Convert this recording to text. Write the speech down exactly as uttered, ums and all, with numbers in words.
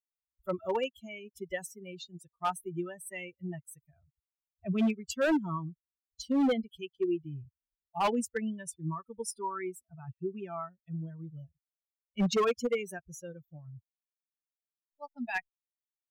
from O A K to destinations across the U S A and Mexico. And when you return home, tune in to K Q E D, always bringing us remarkable stories about who we are and where we live. Enjoy today's episode of Forum. Welcome back.